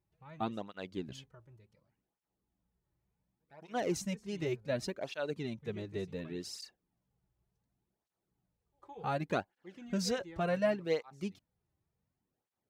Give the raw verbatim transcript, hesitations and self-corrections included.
anlamına gelir. Buna esnekliği de eklersek aşağıdaki denklemi elde ederiz. Harika. Hızı paralel ve dik